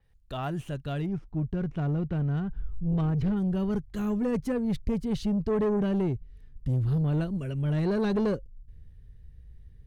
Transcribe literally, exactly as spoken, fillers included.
काल सकाळी स्कूटर चालवताना माझ्या अंगावर कावळ्याच्या विष्ठेचे शिंतोडे उडाले तेव्हा मला मळमळायला लागलं.